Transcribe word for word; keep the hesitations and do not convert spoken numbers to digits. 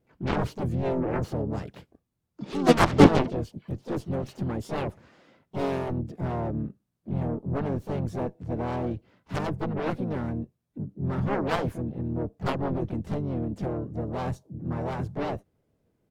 most of you also like. It's just, it's just notes to myself. And, um, you know, one of the things that, that I have been working on my whole life, and, and will probably continue until the last my last breath,